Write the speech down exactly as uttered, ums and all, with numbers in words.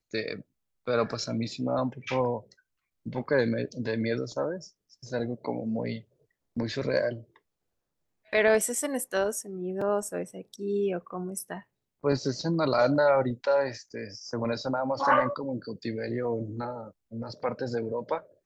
Este, pero pues a mí sí me da un poco, un poco de, me- de miedo, ¿sabes? Es algo como muy, muy surreal. Pero ¿eso es en Estados Unidos o es aquí o cómo está? Pues es en Holanda ahorita, este, según eso nada más tenían como en cautiverio una- unas partes de Europa,